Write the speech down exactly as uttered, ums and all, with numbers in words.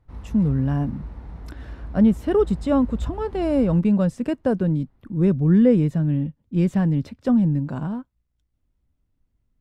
축 논란. 아니 새로 짓지 않고 청와대 영빈관 쓰겠다더니 왜 몰래 예상을, 예산을 책정했는가?